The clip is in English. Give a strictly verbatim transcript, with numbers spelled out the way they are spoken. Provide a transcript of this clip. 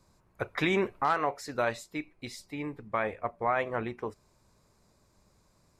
A clean, unoxidized tip is tinned by applying a little